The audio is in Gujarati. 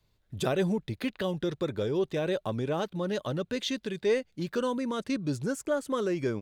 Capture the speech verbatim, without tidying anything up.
જ્યારે હું ટિકિટ કાઉન્ટર પર ગયો ત્યારે અમીરાત મને અનપેક્ષિત રીતે ઇકોનોમીમાંથી બિઝનેસ ક્લાસમાં લઈ ગયું.